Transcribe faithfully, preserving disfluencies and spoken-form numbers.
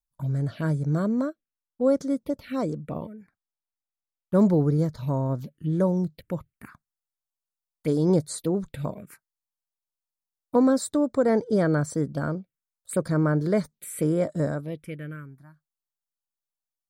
om en hajmamma och ett litet hajbarn. De bor i ett hav långt borta. Det är inget stort hav. Om man står på den ena sidan så kan man lätt se över till den andra.